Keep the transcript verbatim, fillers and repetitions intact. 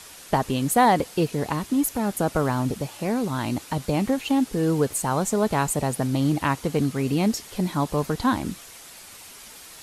That being said, if your acne sprouts up around the hairline, a dandruff shampoo with salicylic acid as the main active ingredient can help over time.